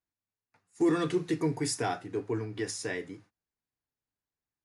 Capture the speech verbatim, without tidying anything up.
Furono tutti conquistati dopo lunghi assedi.